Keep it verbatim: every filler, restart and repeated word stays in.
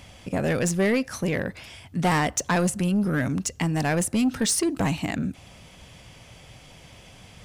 together, it was very clear that I was being groomed and that I was being pursued by him.